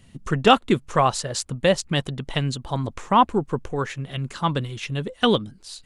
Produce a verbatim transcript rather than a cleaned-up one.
productive process, the best method depends upon the proper proportion and combination of elements.